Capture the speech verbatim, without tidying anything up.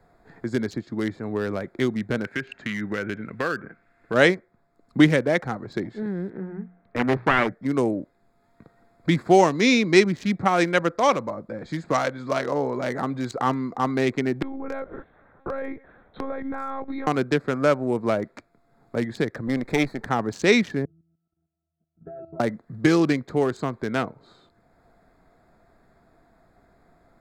is in a situation where like it would be beneficial to you rather than a burden, right? We had that conversation. Mm-hmm. And it's like, you know, before me, maybe she probably never thought about that. She's probably just like, oh, like I'm just, I'm, I'm making it do whatever, right? So like now we on a different level of like, like you said, communication, conversation, like building towards something else.